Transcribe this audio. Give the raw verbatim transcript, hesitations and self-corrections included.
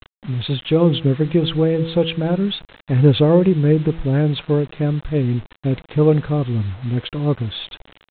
Missus Jones never gives way in such matters, and has already made the plans for a campaign at Killancodlem next August.